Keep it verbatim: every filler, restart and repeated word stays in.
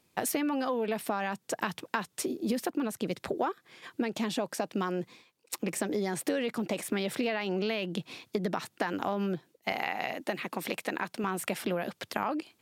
så är många oroliga för att, att, att just att man har skrivit på, men kanske också att man liksom i en större kontext, man gör flera inlägg i debatten om eh, den här konflikten, att man ska förlora uppdrag.